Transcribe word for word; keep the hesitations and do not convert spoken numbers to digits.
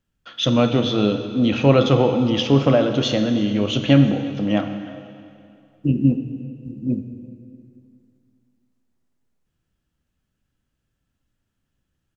什么就是你说了之后，你说出来了就显得你有失偏颇，怎么样？嗯嗯嗯嗯